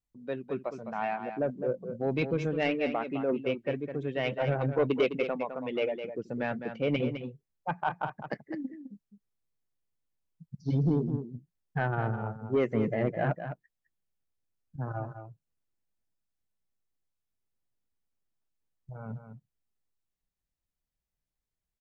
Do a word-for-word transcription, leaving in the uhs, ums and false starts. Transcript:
बिल्कुल पसंद आया, मतलब वो भी खुश हो जाएंगे, बाकी लोग देखकर भी खुश हो जाएंगे, और हमको भी देखने का मौका मिलेगा क्योंकि उस समय हम तो थे नहीं। जी। हाँ ये सही रहेगा। हाँ हाँ हाँ